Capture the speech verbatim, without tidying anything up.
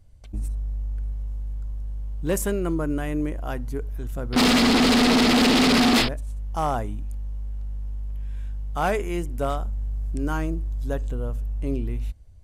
Lesson number nine में आज जो अल्फ़ाबेट है आई। I is the ninth letter of English